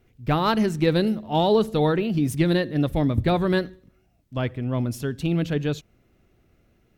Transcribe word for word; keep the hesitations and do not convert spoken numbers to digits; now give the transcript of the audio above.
God has given all authority. He's given it in the form of government, like in Romans thirteen, which I just